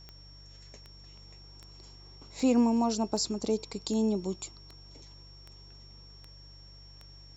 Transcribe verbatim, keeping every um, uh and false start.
фильмы можно посмотреть какие нибудь